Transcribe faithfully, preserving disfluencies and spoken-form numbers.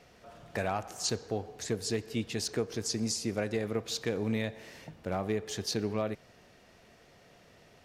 Krátce po převzetí českého předsednictví v Radě Evropské unie právě předsedu vlády